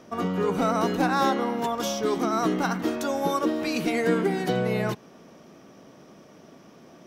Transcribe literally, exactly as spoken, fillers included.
Wanna grow up, I don't wanna show up, I don't wanna be here anymore.